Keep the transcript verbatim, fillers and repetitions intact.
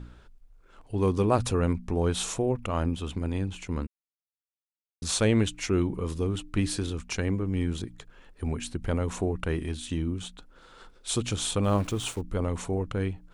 although the latter employs four times as many instruments. The same is true of those pieces of chamber music in which the pianoforte is used, such as sonatas for pianoforte,